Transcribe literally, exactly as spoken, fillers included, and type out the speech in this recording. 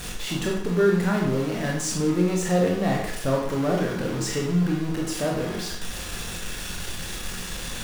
She took the bird kindly, and, smoothing his head and neck, felt the leather that was hidden beneath its feathers.